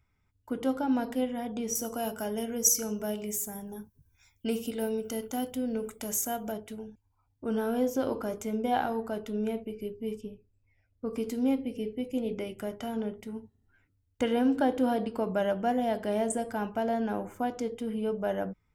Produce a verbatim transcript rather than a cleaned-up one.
Kutoka Makere hadi soko ya Kalero sio mbali sana. Ni kilomita tatu nukta saba tu. Unaweza ukatembea au ukatumia pikipiki. Ukitumia pikipiki ni dakika tano tu. Teremka tu hadi kwa barabara ya Gayaza Kampala na ufuate tu hiyo barabara.